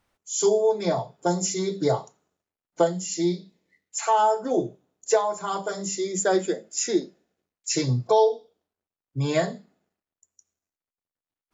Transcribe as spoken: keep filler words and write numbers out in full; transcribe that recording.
枢纽分析表分析，插入交叉分析筛选器，请勾粘